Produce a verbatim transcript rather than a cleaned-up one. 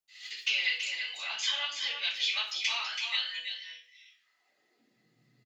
그렇게 되는 거야? 사람들이 그냥 비 맞고 가? 아니면은